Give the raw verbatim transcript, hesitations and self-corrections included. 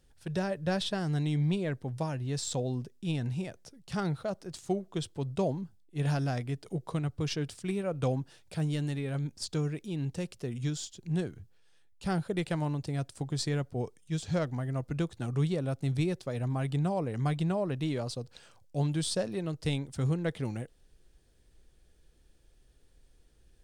För där, där tjänar ni ju mer på varje såld enhet. Kanske att ett fokus på dem i det här läget och kunna pusha ut flera av dem kan generera större intäkter just nu. Kanske det kan vara någonting att fokusera på just högmarginalprodukterna, och då gäller det att ni vet vad era marginaler är. Marginaler, det är ju alltså att om du säljer någonting för hundra kronor